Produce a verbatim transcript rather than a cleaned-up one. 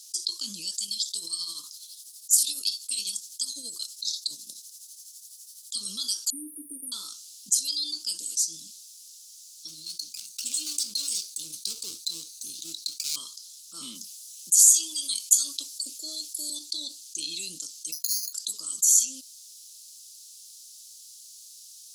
とか苦手な人はそれを一回やった方がいいと思う。多分まだ感覚が自分の中でそのあのなんていうか車がどうやって今どこを通っているとかが、うん、自信がない。ちゃんとここをこう通っているんだっていう感覚とか自信